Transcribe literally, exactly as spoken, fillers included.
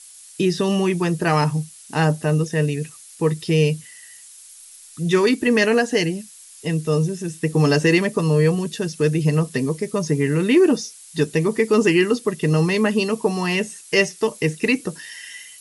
hizo un muy buen trabajo adaptándose al libro, porque yo vi primero la serie, entonces, este, como la serie me conmovió mucho, después dije, no, tengo que conseguir los libros, yo tengo que conseguirlos porque no me imagino cómo es esto escrito.